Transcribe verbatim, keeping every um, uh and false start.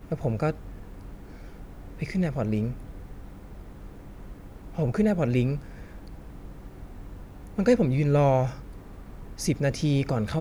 แล้วผมก็ไปขึ้น Airport Link ผมขึ้น Airport Link มันก็ให้ผมยืนรอสิบนาทีก่อนเข้า